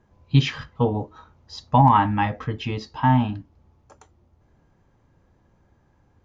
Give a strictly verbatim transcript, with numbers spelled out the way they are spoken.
Ischial spine may produce pain.